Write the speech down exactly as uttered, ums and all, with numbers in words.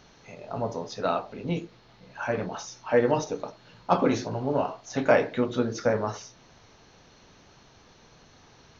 えー、Amazon セダーアプリに入れます。入れますというか、アプリそのものは世界共通で使えます。